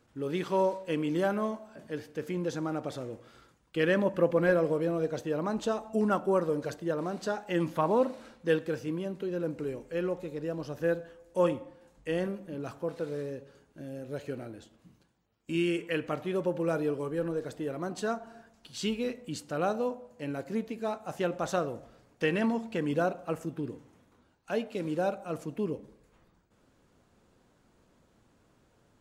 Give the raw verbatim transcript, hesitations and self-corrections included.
Lo dijo Emiliano este fin de semana pasado. Queremos proponer al Gobierno de Castilla-La Mancha un acuerdo en Castilla-La Mancha en favor del crecimiento y del empleo. Es lo que queríamos hacer hoy en, en las Cortes de, eh, regionales. Y el Partido Popular y el Gobierno de Castilla-La Mancha sigue instalado en la crítica hacia el pasado. Tenemos que mirar al futuro. Hay que mirar al futuro.